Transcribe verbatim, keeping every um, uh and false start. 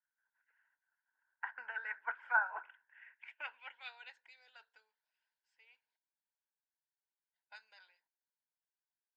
Ándale, por favor. No, por favor, escríbelo tú. ¿Sí? Ándale.